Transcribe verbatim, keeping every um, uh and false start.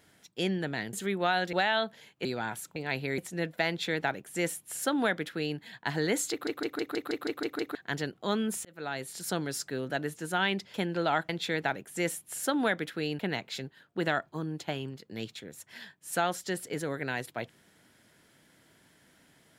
in the mountains. Rewilding, well, if you ask me, I hear it's an adventure that exists somewhere between a holistic and an uncivilized summer school that is designed to kindle our adventure that exists somewhere between connection with our untamed natures. Solstice is organised by